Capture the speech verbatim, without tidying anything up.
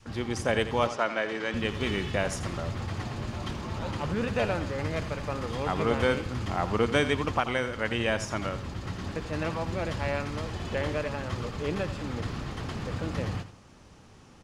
చూపిస్తారు ఎక్కువ వస్తుంది అది ఇది అని చెప్పి చేస్తున్నారు. అభివృద్ధి ఎలా ఉంది జగన్ గారి పరిపాలన? అభివృద్ధి అభివృద్ధి అయితే ఇప్పుడు పర్లేదు, రెడీ చేస్తున్నారు. అంటే చంద్రబాబు గారి హయాంలో జగన్ గారి హయాంలో ఏం నచ్చింది మీకు?